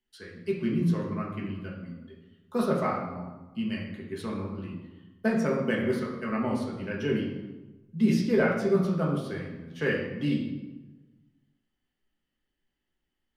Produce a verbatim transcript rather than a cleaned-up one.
e quindi insorgono anche militarmente. Cosa fanno i mech che sono lì? Pensano bene, questa è una mossa di Rajavi, di schierarsi con Saddam Hussein, cioè di